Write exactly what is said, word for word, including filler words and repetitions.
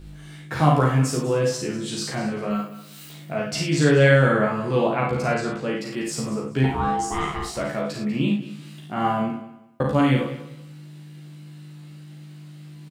comprehensive list. It was just kind of a, a teaser there, or a little appetizer plate to get some of the big ones that stuck out to me. Um, there are plenty of